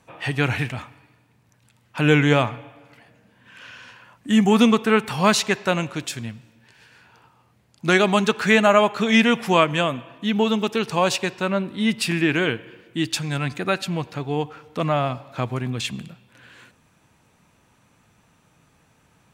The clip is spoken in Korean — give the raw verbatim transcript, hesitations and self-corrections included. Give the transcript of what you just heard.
해결하리라. 할렐루야. 이 모든 것들을 더하시겠다는 그 주님, 너희가 먼저 그의 나라와 그 의를 구하면 이 모든 것들을 더하시겠다는 이 진리를 이 청년은 깨닫지 못하고 떠나가 버린 것입니다.